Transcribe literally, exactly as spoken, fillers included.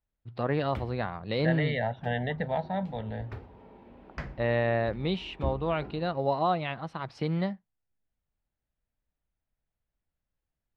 بطريقة فظيعة ده لان ليه؟ عشان النت يبقى اصعب ولا ايه؟ آه مش موضوع كده، هو اه يعني اصعب سنة.